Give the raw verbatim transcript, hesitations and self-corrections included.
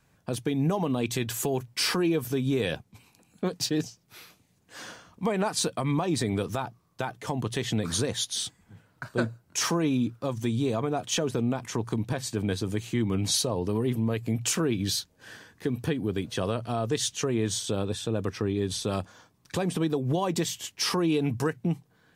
has been nominated for Tree of the Year, which is, I mean, that's amazing that that, that competition exists. The Tree of the Year. I mean, that shows the natural competitiveness of the human soul, that we're even making trees compete with each other. Uh, this tree is, uh, this celebrity is, uh, claims to be the widest tree in Britain.